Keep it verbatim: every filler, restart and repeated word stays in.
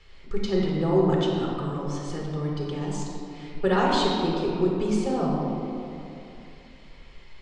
"Pretend to know much about girls," said Lord de Guest, "but I should think it would be so."